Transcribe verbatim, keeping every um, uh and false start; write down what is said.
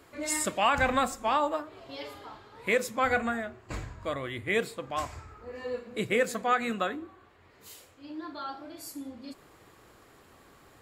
Spa ਕਰਨਾ, spa ਉਹਦਾ hair spa ਕਰਨਾ ਆ, ਕਰੋ ਜੀ ਹੇਅਰ ਸਪਾ। ਇਹ ਹੇਅਰ ਸਪਾ ਕੀ ਹੁੰਦਾ ਵੀ? ਇਹਨਾਂ ਬਾਲ ਥੋੜੇ ਸਮੂਥ